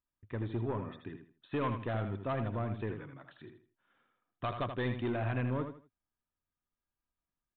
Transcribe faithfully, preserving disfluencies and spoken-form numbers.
Kävisi huonosti, se on käynyt aina vain selvemmäksi. Takapenkillä hänen oikein